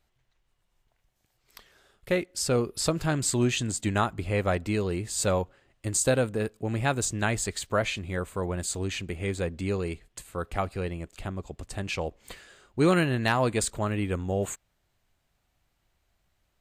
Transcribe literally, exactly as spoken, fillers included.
Okay, so sometimes solutions do not behave ideally, so instead of the, when we have this nice expression here for when a solution behaves ideally for calculating its chemical potential, we want an analogous quantity to mole